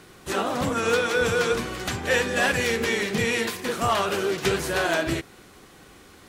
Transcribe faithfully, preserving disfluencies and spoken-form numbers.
Canım, ellerimin iftiharı, güzeli.